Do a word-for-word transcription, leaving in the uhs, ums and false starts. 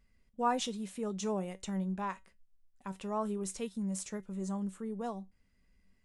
Why should he feel joy at turning back? After all, he was taking this trip of his own free will.